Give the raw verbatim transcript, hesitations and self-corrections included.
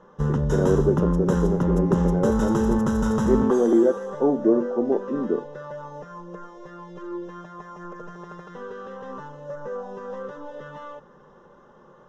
el ganador del Campeonato Nacional de Canadá tanto en modalidad outdoor como indoor.